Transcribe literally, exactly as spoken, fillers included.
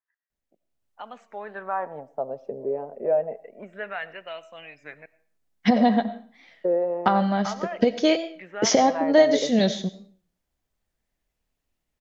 Ama spoiler vermeyeyim sana şimdi ya. Yani izle bence daha sonra üzerine. Ee, Anlaştık. ama Peki güzel şey hakkında ne filmlerden biri. düşünüyorsun?